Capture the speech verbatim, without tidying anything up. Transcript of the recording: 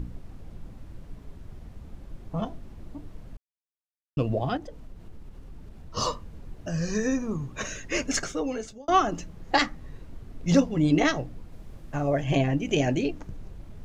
What? The wand? Oh! It's Clonus wand! Ha! You don't need now! Our handy dandy